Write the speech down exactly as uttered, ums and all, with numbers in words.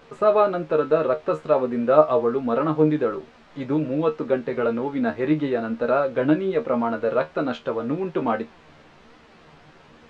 ಪ್ರಸವ ನಂತರದ ರಕ್ತಸ್ರಾವದಿಂದ ಅವಳು ಮರಣ ಹೊಂದಿದಳು. ಇದು ಮೂವತ್ತು ಗಂಟೆಗಳ ನೋವಿನ ಹೆರಿಗೆಯ ನಂತರ ಗಣನೀಯ ಪ್ರಮಾಣದ ರಕ್ತ ನಷ್ಟವನ್ನು ಉಂಟುಮಾಡಿತು.